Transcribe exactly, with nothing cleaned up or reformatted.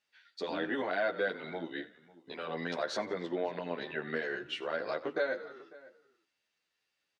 So like, if you're gonna add that in the movie, you know what I mean? Like something's going on in your marriage, right? Like put that